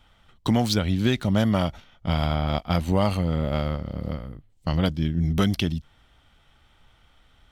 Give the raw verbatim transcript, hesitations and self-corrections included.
comment vous arrivez quand même à, à avoir euh, à, enfin, voilà, des, une bonne qualité